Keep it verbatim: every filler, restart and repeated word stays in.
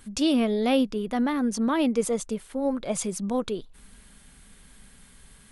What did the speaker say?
Dear lady, the man's mind is as deformed as his body.